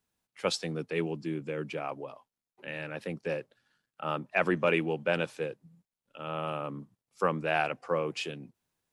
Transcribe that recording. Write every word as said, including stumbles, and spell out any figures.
trusting that they will do their job well. And I think that um, everybody will benefit um, from that approach. And